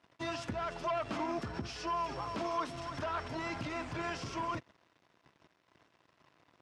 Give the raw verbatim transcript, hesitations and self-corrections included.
Как вокруг шум, пусть так не кипишуй.